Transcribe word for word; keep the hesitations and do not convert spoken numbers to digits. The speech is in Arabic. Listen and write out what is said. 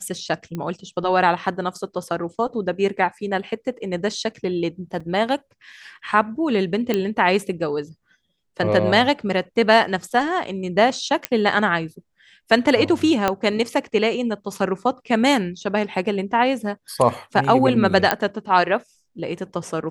الشكل، ما قلتش بدور على حد نفس التصرفات. وده بيرجع فينا لحتة ان ده الشكل اللي انت دماغك حبه للبنت اللي انت عايز تتجوزها، فانت اه دماغك مرتبة نفسها ان ده الشكل اللي انا عايزه، فانت لقيته اه فيها وكان نفسك تلاقي ان التصرفات كمان شبه الحاجة اللي انت عايزها. صح فاول ما مية بالمية. بدأت تتعرف لقيت التصرفات